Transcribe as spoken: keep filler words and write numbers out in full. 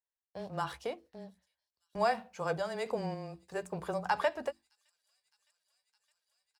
mmh. marqué. Mmh. Ouais, j'aurais bien aimé qu'on peut-être qu'on me présente. Après, peut-être